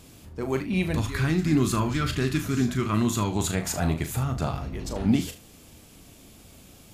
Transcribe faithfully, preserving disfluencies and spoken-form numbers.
Doch kein Dinosaurier stellte für den Tyrannosaurus Rex eine Gefahr dar. Nicht